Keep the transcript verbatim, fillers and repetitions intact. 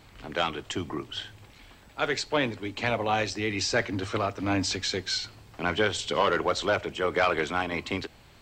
I'm down to two groups. I've explained that we cannibalized the eighty-second to fill out the nine six six. And I've just ordered what's left of Joe Gallagher's nine eighteenth.